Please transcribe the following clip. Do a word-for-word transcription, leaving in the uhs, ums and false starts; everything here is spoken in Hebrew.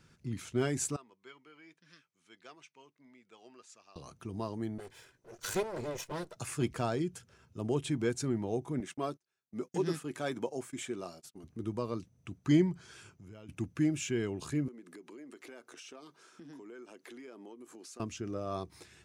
לפני האסלאם הברברית, וגם השפעות מדרום לסהרה. כלומר, מין חין היא נשמעת אפריקאית, למרות שהיא בעצם ממרוקו, היא נשמעת מאוד אפריקאית באופי שלה. זאת אומרת, מדובר על טופים, ועל טופים שהולכים ומתגברים, וכלי הקשה, כולל הכלי המאוד מפורסם של